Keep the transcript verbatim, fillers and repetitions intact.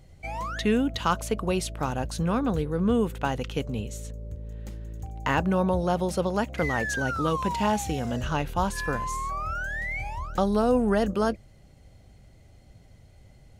Two toxic waste products normally removed by the kidneys. Abnormal levels of electrolytes like low potassium and high phosphorus. A low red blood